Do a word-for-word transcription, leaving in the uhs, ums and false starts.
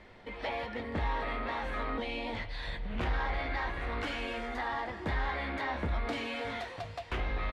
Baby, not enough for me, not enough for me, not, not enough for me.